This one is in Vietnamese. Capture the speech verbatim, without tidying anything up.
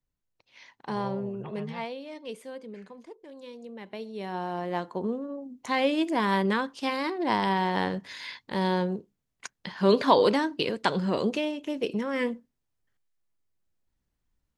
Ờ, Ồ, nấu mình ăn á. thấy á, ngày xưa thì mình không thích đâu nha, nhưng mà bây giờ là cũng thấy là nó khá là ờ, hưởng thụ đó, kiểu tận hưởng cái cái việc nấu ăn.